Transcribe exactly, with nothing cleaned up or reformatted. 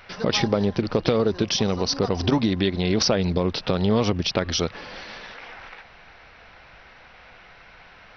Choć chyba nie tylko teoretycznie, no bo skoro w drugiej biegnie Usain Bolt, to nie może być tak, że